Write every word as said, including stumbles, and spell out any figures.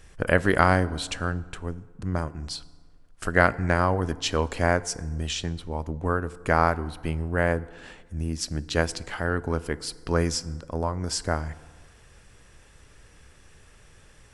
but every eye was turned toward the mountains. Forgotten now were the Chilcats and missions, while the word of God was being read in these majestic hieroglyphics blazoned along the sky.